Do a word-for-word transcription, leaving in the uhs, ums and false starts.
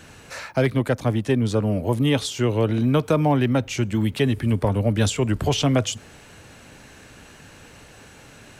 Avec nos quatre invités, nous allons revenir sur notamment les matchs du week-end et puis nous parlerons bien sûr du prochain match